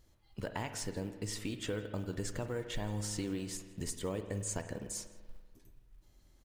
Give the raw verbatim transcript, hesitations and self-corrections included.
The accident is featured on the Discovery Channel series "Destroyed in Seconds".